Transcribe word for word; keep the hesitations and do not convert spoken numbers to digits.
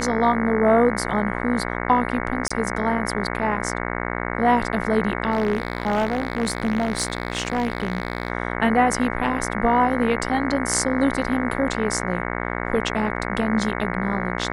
along the roads on whose occupants his glance was cast. That of Lady Ali, however, was the most striking, and as he passed by, the attendants saluted him courteously, which act Genji acknowledged.